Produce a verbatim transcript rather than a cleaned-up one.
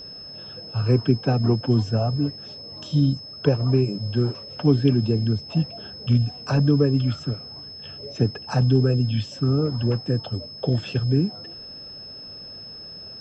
répétable, opposable, qui permet de poser le diagnostic d'une anomalie du sein. Cette anomalie du sein doit être confirmée